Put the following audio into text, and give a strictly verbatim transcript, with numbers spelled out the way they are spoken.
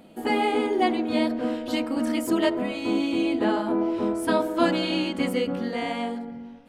Fais la lumière, j'écouterai sous la pluie la symphonie des éclairs.